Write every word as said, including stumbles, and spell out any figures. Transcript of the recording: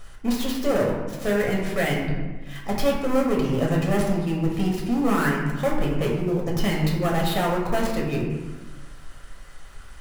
Mister Still, sir and friend, I take the liberty of addressing you with these few lines, hoping that you will attend to what I shall request of you.